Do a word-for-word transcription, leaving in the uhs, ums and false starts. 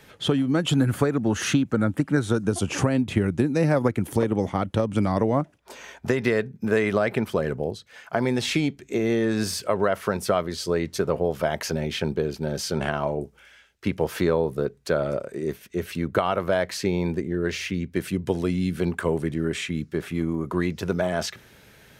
So you mentioned inflatable sheep, and I'm thinking there's a, there's a trend here. Didn't they have like inflatable hot tubs in Ottawa? They did. They like inflatables. I mean, the sheep is a reference, obviously, to the whole vaccination business and how people feel that uh, if if you got a vaccine, that you're a sheep. If you believe in COVID, you're a sheep. If you agreed to the mask